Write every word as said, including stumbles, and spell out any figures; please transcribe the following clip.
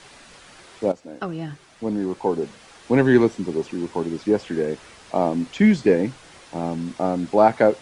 last night. Oh, yeah. When we recorded. Whenever you listen to this, we recorded this yesterday. Um, Tuesday, um, on Blackout